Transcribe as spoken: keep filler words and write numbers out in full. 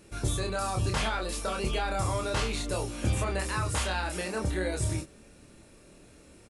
Sent her off to college, thought he got her on a leash though. From the outside, man, them girls be